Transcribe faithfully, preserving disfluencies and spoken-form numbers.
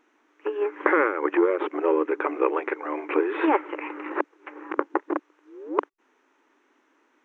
Yes, sir. Would you ask Manola to come to the Lincoln room, please? Yes, sir.